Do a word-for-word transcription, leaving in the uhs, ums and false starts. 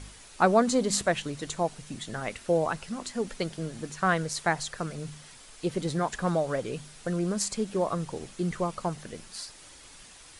I wanted especially to talk with you tonight, for I cannot help thinking that the time is fast coming, if it has not come already, when we must take your uncle into our confidence.